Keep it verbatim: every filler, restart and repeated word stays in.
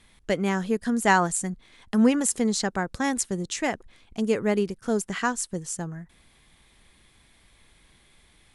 But now here comes Allison, and we must finish up our plans for the trip and get ready to close the house for the summer.